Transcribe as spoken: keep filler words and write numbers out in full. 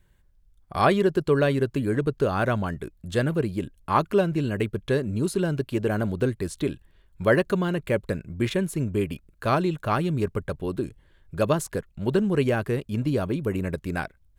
ஆயிரத்து தொள்ளாயிரத்து எழுபத்து ஆறாம் ஆண்டு ஜனவரியில் ஆக்லாந்தில் நடைபெற்ற நியூசிலாந்துக்கு எதிரான முதல் டெஸ்டில், வழக்கமான கேப்டன் பிஷன் சிங் பேடி காலில் காயம் ஏற்பட்டபோது கவாஸ்கர் முதன்முறையாக இந்தியாவை வழிநடத்தினார்.